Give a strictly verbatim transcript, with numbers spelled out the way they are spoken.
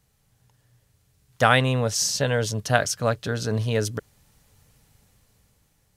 dining with sinners and tax collectors, and he has